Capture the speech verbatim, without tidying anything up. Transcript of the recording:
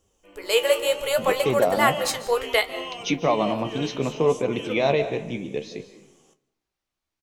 பிள்ளைகளுக்கு எப்படியோ பள்ளிக்கூடத்துல அட்மிஷன் போட்டுட்டேன். Ci provano, ma finiscono solo per litigare e per dividersi.